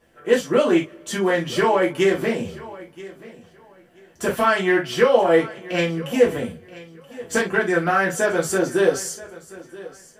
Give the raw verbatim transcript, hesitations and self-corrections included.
It's really to enjoy giving. To find your joy in giving. Second Corinthians nine seven says this.